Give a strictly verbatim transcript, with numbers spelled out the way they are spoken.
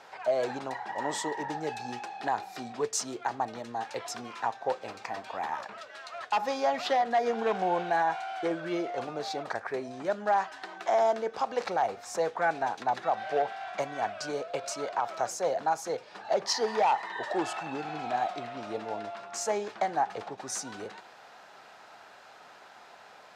eh you know ono so ebenya bie na afi watie amanema etimi akọ enkan kra ave yenhwe na yemramu na yewie enwomahyiam kakra yi yemra eh ne public life say kra na na brabo eni ade etie after say na say ekire yi a okọ school we nyina ewie ye no say ena ekokosi ye